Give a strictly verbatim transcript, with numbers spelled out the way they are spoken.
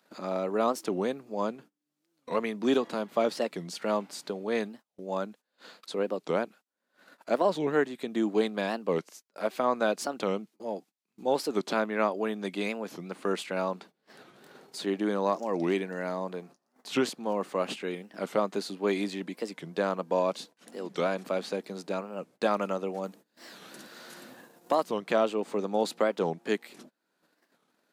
Uh, rounds to win, one. Or, I mean, bleed out time, five seconds. Rounds to win, one. Sorry about that. I've also heard you can do win man, but I found that sometimes, well, most of the time you're not winning the game within the first round. So you're doing a lot more waiting around, and it's just more frustrating. I found this was way easier because you can down a bot. It'll die in five seconds, down, down another one. Bots on casual, for the most part, don't pick